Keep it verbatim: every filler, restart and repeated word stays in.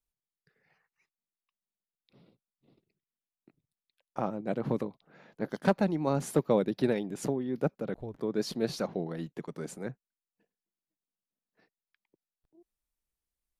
ああ、なるほど。なんか肩に回すとかはできないんで、そういうだったら口頭で示した方がいいってことですね。